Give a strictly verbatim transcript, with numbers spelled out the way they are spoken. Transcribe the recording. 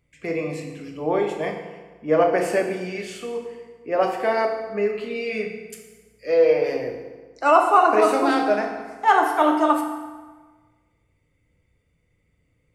experiência entre os dois, né? E ela percebe isso e ela fica meio que é, ela fala pressionada, ela, né? Ela fala que ela